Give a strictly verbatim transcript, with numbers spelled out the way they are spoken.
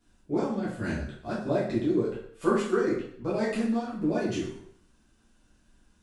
Well, my friend, I'd like to do it first rate, but I cannot oblige you.